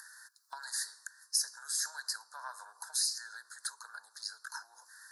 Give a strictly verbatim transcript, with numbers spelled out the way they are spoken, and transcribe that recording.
En effet, cette notion était auparavant considérée plutôt comme un épisode court